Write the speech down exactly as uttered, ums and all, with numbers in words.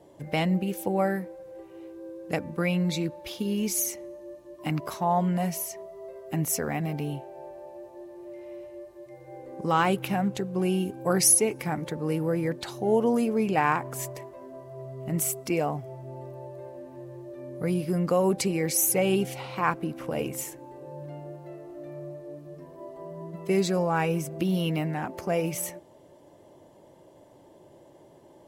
been before that brings you peace and calmness and serenity. Lie comfortably or sit comfortably where you're totally relaxed and still, where you can go to your safe, happy place. Visualize being in that place.